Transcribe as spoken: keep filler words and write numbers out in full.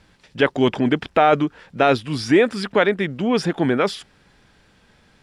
De acordo com o deputado, das duzentas e quarenta e duas recomendações,